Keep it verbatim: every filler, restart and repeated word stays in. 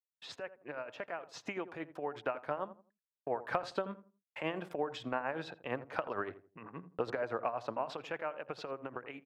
uh, check out steel pig forge dot com for custom hand-forged knives and cutlery. Mm-hmm. Those guys are awesome. Also, check out episode number eight